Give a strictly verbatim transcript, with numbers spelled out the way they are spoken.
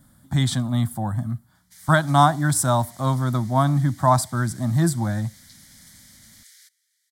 patiently for him. Fret not yourself over the one who prospers in his way,